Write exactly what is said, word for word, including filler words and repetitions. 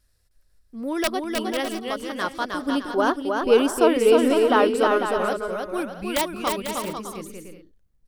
মোৰ লগত ইংৰাজীত কথা নাপাতো বুলি কোৱা পেৰিছৰ ৰেলৱে ক্লাৰ্কজনৰ ওপৰত মোৰ বিৰাট খং উঠিছিল।